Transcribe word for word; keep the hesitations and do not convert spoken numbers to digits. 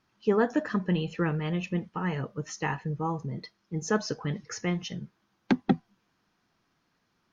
He led the company through a management buyout with staff involvement, and subsequent expansion.